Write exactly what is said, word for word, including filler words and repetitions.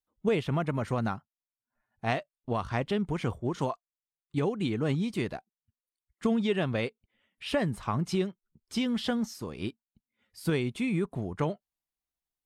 为什么这么说呢？哎，我还真不是胡说，有理论依据的。中医认为，肾藏精，精生髓，髓居于骨中。